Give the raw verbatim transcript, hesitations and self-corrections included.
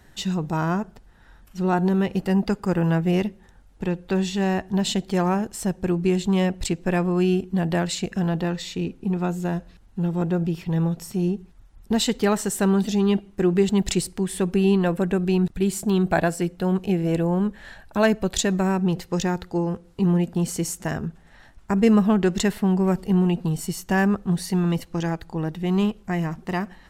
Čeho bát? Zvládneme i tento koronavir, protože naše těla se průběžně připravují na další a na další invaze novodobých nemocí. Naše těla se samozřejmě průběžně přizpůsobí novodobým plísním, parazitům i virům, ale je potřeba mít v pořádku imunitní systém. Aby mohl dobře fungovat imunitní systém, musíme mít v pořádku ledviny a játra,